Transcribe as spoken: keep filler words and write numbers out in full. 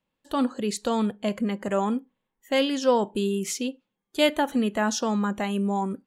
των Χριστών εκ νεκρών θέλει ζωοποίηση και τα θνητά σώματα ημών